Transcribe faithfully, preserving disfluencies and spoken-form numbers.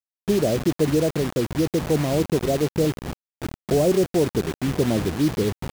temperatura es superior a treinta y siete coma ocho grados Celsius o hay reporte de síntomas de gripe